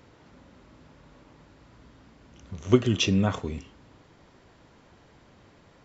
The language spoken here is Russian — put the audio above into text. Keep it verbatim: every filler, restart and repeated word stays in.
выключи на хуй